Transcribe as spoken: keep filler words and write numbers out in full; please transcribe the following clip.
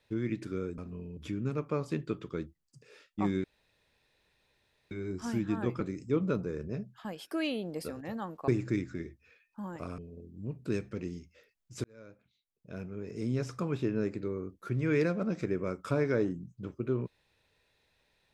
保有率があのじゅうななパーセントとかいう数字どっかで読んだんだよね。はい、低いんですよね、なんか。低い低い低い。はい、あのもっとやっぱりそれはあの円安かもしれないけど、国を選ばなければ海外どこでも